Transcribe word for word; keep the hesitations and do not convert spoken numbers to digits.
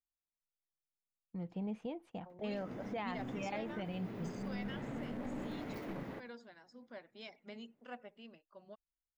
No tiene ciencia, pero, Uy, o sea, mira que queda suena, diferente. suena sencillo, pero suena súper bien. Vení, repetime, ¿cómo?